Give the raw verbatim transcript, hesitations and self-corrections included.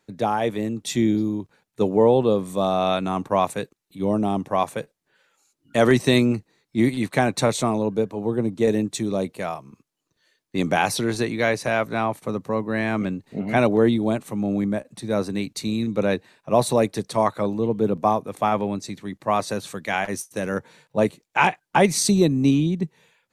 dive into the world of uh, nonprofit, your nonprofit, everything you, you've kind of touched on a little bit, but we're going to get into like um, the ambassadors that you guys have now for the program and mm-hmm. kind of where you went from when we met in two thousand eighteen. But I'd, I'd also like to talk a little bit about the five oh one c three process for guys that are like, I, I see a need